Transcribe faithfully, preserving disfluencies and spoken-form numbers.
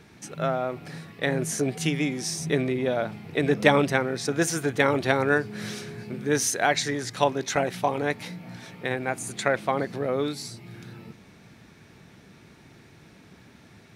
Uh, and some T Vs in the uh, in the downtowner. So this is the downtowner. This actually is called the Triphonic, and that's the Triphonic Rose.